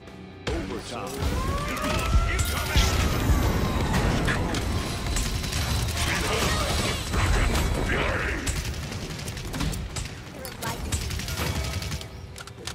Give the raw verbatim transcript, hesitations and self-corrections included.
Overtime.